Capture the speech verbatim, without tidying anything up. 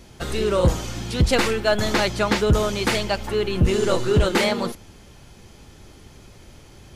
들어 주체 불가능할 정도로 네 생각들이 늘어 그런 내 모습